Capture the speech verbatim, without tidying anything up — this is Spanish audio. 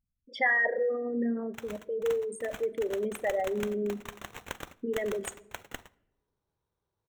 Charro, no, qué pereza, prefieren estar ahí mirando el